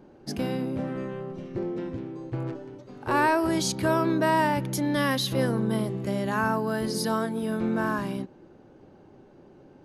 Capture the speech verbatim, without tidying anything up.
Scared. I wish come back to Nashville meant that I was on your mind.